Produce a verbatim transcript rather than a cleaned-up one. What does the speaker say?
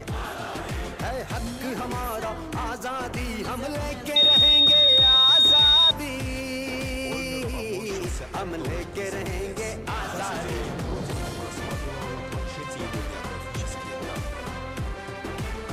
है हक हमारा आजादी, हम लेके रहेंगे आजादी, हम लेके रहेंगे आजादी।